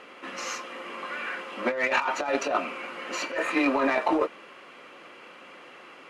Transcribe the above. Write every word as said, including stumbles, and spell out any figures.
Very hot item, especially when I quote